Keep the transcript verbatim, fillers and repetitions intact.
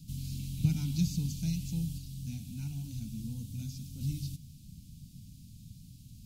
But I'm just so thankful that not only have the Lord blessed us, but he's